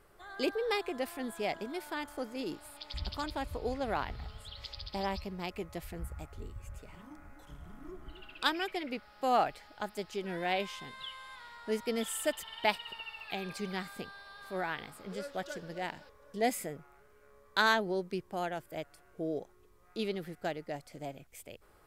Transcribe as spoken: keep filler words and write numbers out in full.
Let me make a difference here. Let me fight for these. I can't fight for all the rhinos, but I can make a difference at least, yeah? I'm not going to be part of the generation who's going to sit back and do nothing for rhinos and just watch them go. Listen, I will be part of that war, even if we've got to go to that extent.